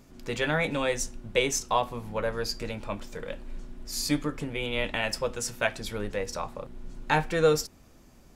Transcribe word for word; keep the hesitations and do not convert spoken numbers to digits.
They generate noise based off of whatever's getting pumped through it. Super convenient, and it's what this effect is really based off of. After those